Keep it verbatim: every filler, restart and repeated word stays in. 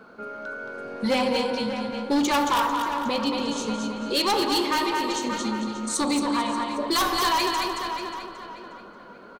रहने की, पूजा पाठ, मेडिटेशन एवं रिहैबिलिटेशन की सुविधाएं उपलब्ध कराई